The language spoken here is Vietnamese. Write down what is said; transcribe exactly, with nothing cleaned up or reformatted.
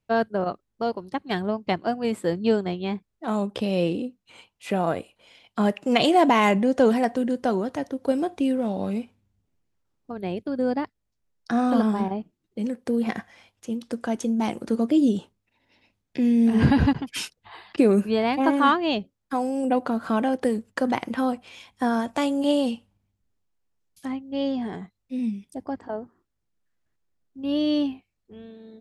Ờ, được, tôi cũng chấp nhận luôn. Cảm ơn vì sự nhường này nha. Ok, rồi. Ờ, nãy là bà đưa từ hay là tôi đưa từ á, ta tôi quên mất tiêu rồi. Hồi nãy tôi đưa đó, tới lượt bà À, ấy. đến lượt tôi hả? Xem tôi coi trên bàn của tôi có cái gì. Ừm, kiểu Giờ đáng có à, khó nghe. không đâu có khó đâu, từ cơ bản thôi. Ờ, tai nghe. Tai nghe hả? Ừm, Để có thử. Nghe.